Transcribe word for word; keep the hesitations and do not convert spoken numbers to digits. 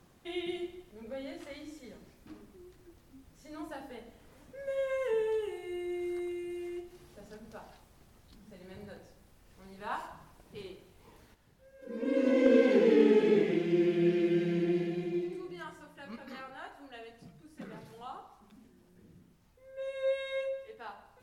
Donc vous voyez, c'est ici. Là. Sinon ça fait mais ça sonne pas. C'est les mêmes notes. On y va et tout bien sauf la première note. Vous me l'avez tous poussé vers moi. Et pas.